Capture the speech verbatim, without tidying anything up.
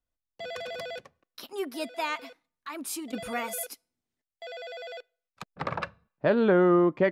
Can you get that? I'm too depressed. Hello, can